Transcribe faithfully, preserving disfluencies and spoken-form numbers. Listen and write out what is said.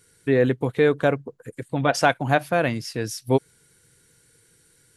ele porque eu quero conversar com referências. Vou